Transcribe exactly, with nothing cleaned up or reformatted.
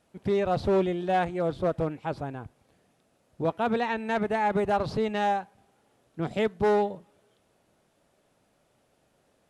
في رسول الله أسوة حسنة. وقبل أن نبدأ بدرسنا نحب